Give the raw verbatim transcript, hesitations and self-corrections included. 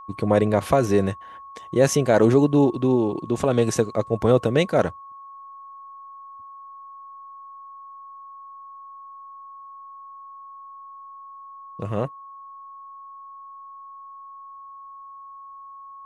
o que o Maringá fazer, né? E assim, cara, o jogo do, do, do Flamengo você acompanhou também, cara? Aham.